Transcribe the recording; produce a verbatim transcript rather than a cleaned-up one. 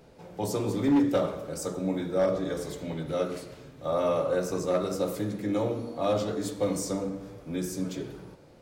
possamos limitar essa comunidade e essas comunidades a essas áreas, a fim de que não haja expansão nesse sentido.